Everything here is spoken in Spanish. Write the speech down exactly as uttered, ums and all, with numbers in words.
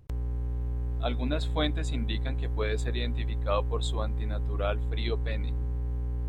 Algunas fuentes indican que puede ser identificado por su antinatural frío pene.